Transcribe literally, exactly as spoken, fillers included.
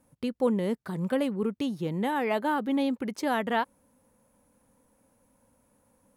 குட்டி பொண்ணு கண்களை உருட்டி என்ன அழகா அபிநயம் பிடிச்சு ஆடுறா.